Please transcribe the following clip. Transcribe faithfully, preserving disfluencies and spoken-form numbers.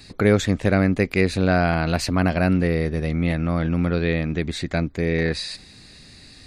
Creo sinceramente que es la, la semana grande de Daimiel, ¿no? El número de, de visitantes